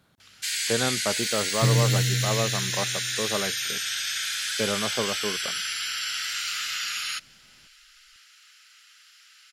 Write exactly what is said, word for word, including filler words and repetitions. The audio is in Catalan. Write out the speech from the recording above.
Tenen petites barbes equipades amb receptors elèctrics, però no sobresurten.